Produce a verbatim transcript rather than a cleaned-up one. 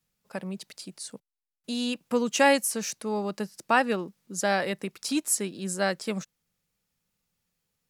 кормить птицу. И получается, что вот этот Павел за этой птицей и за тем,